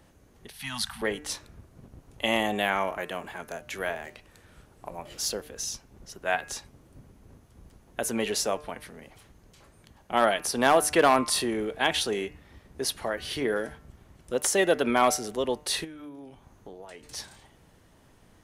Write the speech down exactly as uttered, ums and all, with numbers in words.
It feels great. And now I don't have that drag along the surface. So that, that's a major sell point for me. Alright, so now let's get on to actually this part here. Let's say that the mouse is a little too light.